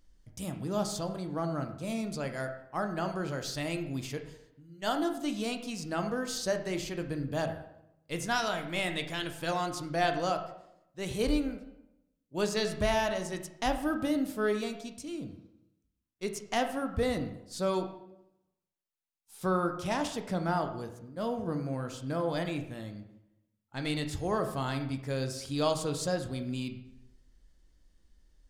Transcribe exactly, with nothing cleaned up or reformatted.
damn, we lost so many run-run games. Like, our, our numbers are saying we should. None of the Yankees' numbers said they should have been better. It's not like, man, they kind of fell on some bad luck. The hitting was as bad as it's ever been for a Yankee team. It's ever been. So for Cash to come out with no remorse, no anything, I mean, it's horrifying because he also says we need